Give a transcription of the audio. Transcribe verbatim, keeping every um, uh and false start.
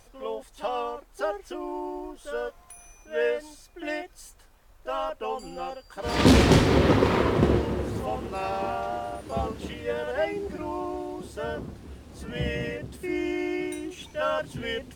Luft har zerzuset, wenn's blitzt, da Donnerkraft. Vom Nebel schier ein Gruset, es wird feucht, es wird